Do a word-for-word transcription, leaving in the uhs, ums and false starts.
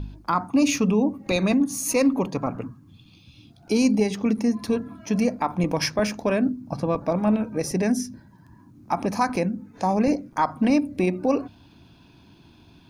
আপনি শুধু payment send করতে পারবেন। এই দেশগুলিতে যদি আপনি বসবাস করেন অথবা পার্মানেন্ট রেসিডেন্স আপনি থাকেন, তাহলে আপনি পেপল